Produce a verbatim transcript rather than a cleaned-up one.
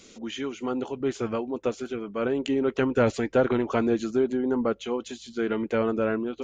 گوشی هوشمند خود بایستد و او متصل شد. برای اینکه این را کمی ترسناک‌تر کنیم خنده اجازه بدید ببینم بچه‌ها چه چیزایی را می‌توانند در امنیت